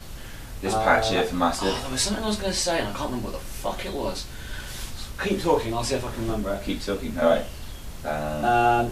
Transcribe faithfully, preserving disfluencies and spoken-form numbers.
This uh, patch here for Massive. Oh, there was something I was going to say and I can't remember what the fuck it was. Keep talking, I'll see if I can remember it. Keep talking, alright. Um, um,